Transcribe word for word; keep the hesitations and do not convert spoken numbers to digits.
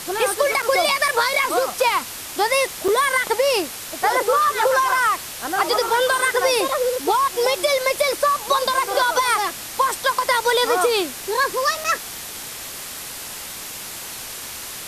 স্কুলটা খুললে এবার ভাইরাস ঢুকছে যদি খোলা রাখবি তাহলে সব খোলা রাখ আর যদি বন্ধ রাখবি ভোট মিছিল মিছিল সব বন্ধ রাখতে হবে স্পষ্ট কথা বলে দিছি তোরা সবাই না